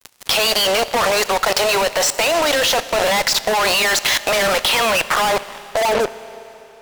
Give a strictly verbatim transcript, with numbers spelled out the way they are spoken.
Katie, Newport News will continue with the same leadership for the next four years. Mayor McKinley, Pride,